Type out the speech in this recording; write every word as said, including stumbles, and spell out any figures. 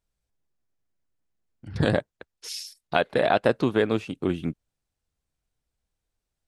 Até, até tu vendo hoje, hoje